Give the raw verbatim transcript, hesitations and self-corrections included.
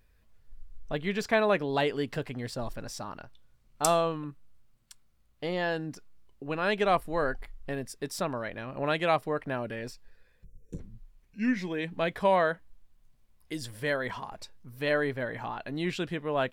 Like, you're just kind of like lightly cooking yourself in a sauna. Um, and when I get off work, and it's it's summer right now, and when I get off work nowadays, usually my car is very hot, very, very hot. And usually people are like,